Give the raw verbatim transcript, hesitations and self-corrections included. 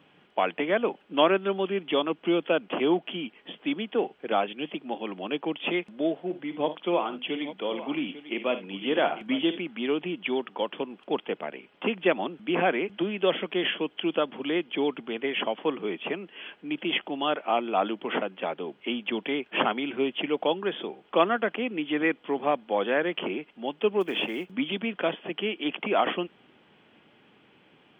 পাল্টে গেল? নরেন্দ্র মোদীর জনপ্রিয়তার ঢেউ কি স্তিমিত? রাজনৈতিক মহল মনে করছে বহু বিভক্ত আঞ্চলিক দলগুলি এবার নিজেরা বিজেপি বিরোধী জোট গঠন করতে পারে। ঠিক যেমন বিহারে দুই দশকের শত্রুতা ভুলে জোট বেঁধে সফল হয়েছেন নীতিশ কুমার আর লালু প্রসাদ যাদব। এই জোটে সামিল হয়েছিল কংগ্রেসও। কর্ণাটকে নিজেদের প্রভাব বজায় রেখে মধ্যপ্রদেশে বিজেপির কাছ থেকে একটি আসন